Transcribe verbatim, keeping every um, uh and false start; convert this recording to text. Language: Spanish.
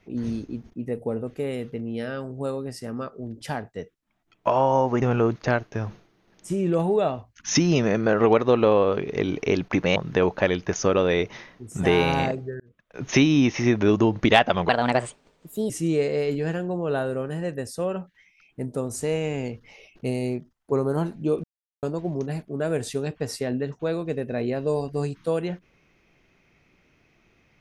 y, y, y recuerdo que tenía un juego que se llama Uncharted. Oh, dímelo, Uncharted. Sí, ¿lo has jugado? Sí, me, me recuerdo lo, el, el primero de buscar el tesoro de, de... Exacto. Sí, sí, sí, de, de un pirata, me acuerdo, una cosa así. Sí, sí, eh, ellos eran como ladrones de tesoros. Entonces, eh, por lo menos yo jugando como una, una versión especial del juego que te traía dos, dos historias.